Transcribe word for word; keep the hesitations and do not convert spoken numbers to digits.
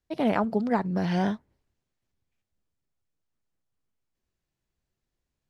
Mấy cái này ông cũng rành mà hả?